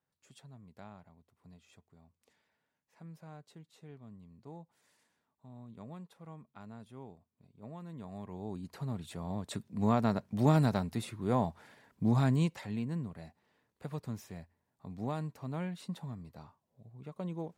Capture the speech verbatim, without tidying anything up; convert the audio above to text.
추천합니다 라고 또 보내주셨고요. 삼사칠칠 번님도 어, 영원처럼 안아줘. 영원은 영어로 이터널이죠. 즉 무한하다, 무한하다는 뜻이고요. 무한히 달리는 노래 페퍼톤스의 무한터널 신청합니다. 오, 약간 이거